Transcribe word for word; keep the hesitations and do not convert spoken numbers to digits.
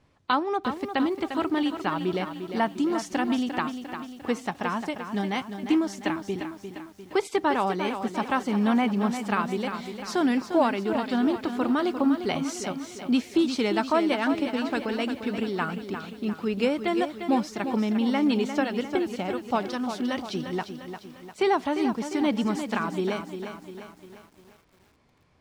A uno perfettamente formalizzabile, la dimostrabilità. Questa frase non è dimostrabile. Queste parole, questa frase non è dimostrabile, sono il cuore di un ragionamento formale complesso, difficile da cogliere anche per i suoi colleghi più brillanti, in cui Gödel mostra come millenni di storia del pensiero poggiano sull'argilla. Se la frase in questione è dimostrabile,